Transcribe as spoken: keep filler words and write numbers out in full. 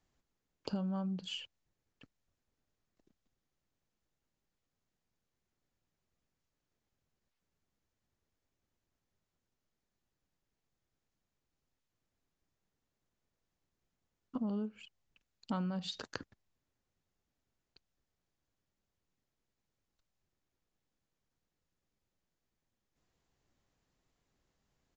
Tamamdır. Olur. Anlaştık.